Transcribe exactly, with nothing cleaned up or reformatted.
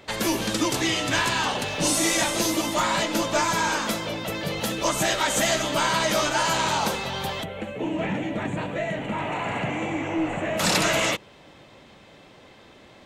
No final, um dia tudo vai mudar. Você vai ser o maioral. O R vai saber falar.